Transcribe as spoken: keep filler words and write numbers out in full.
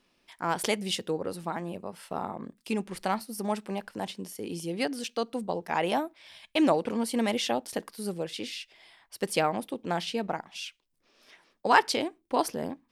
а, след висшето образование в а, кинопространството, за да може по някакъв начин да се изявят, защото в България е много трудно да си намериш работа, след като завършиш специалност от нашия бранш. Обаче, после